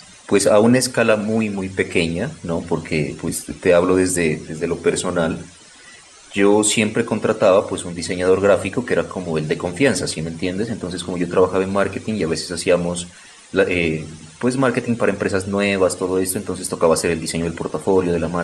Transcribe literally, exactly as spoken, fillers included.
Pues a una escala muy, muy pequeña, ¿no? Porque pues te hablo desde, desde lo personal. Yo siempre contrataba pues un diseñador gráfico que era como el de confianza, ¿sí me entiendes? Entonces como yo trabajaba en marketing y a veces hacíamos la- eh, pues marketing para empresas nuevas, todo esto, entonces tocaba hacer el diseño del portafolio de la marca